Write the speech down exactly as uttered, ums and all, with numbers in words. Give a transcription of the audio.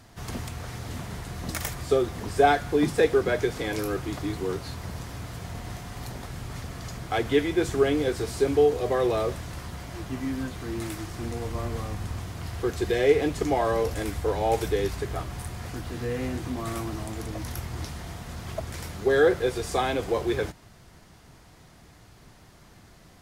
So, Zach, please take Rebecca's hand and repeat these words. I give you this ring as a symbol of our love. I give you this ring as a symbol of our love. For today and tomorrow and for all the days to come. For today and tomorrow and all the days to come. Wear it as a sign of what we have